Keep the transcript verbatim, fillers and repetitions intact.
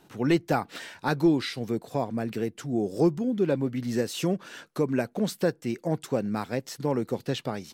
pour l'État. À gauche, on veut croire malgré tout au rebond de la mobilisation, comme l'a constaté Antoine Marette dans le cortège parisien.